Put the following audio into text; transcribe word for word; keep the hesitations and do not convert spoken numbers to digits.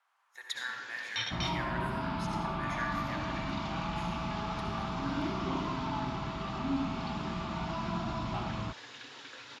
The term measure here refers to the measured theoretical